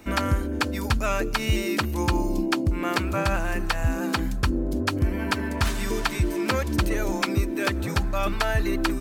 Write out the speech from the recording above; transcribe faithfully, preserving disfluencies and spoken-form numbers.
You are evil, Mambala. Mm, you did not tell me that you are married to